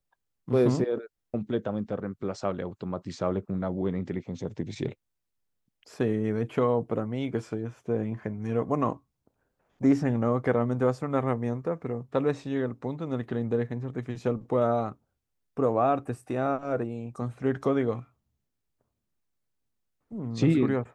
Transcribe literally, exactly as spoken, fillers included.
puede Ujú. ser completamente reemplazable, automatizable con una buena inteligencia artificial. Sí, de hecho, para mí, que soy este ingeniero, bueno, dicen, ¿no? Que realmente va a ser una herramienta, pero tal vez sí llegue el punto en el que la inteligencia artificial pueda probar, testear y construir código. Mm, es Sí, curioso.